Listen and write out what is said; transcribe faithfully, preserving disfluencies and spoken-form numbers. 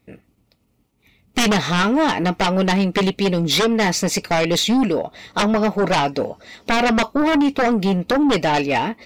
Pinahanga ng pangunahing Pilipinong gymnast na si Carlos Yulo ang mga hurado para makuha nito ang gintong medalya